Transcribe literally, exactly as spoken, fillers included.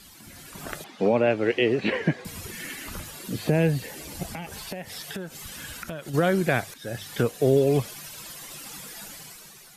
whatever it is. It says access to uh, road access to all